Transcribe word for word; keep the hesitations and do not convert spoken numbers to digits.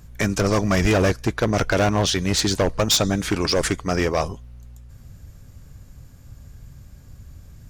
entre dogma i dialèctica marcaran els inicis del pensament filosòfic medieval.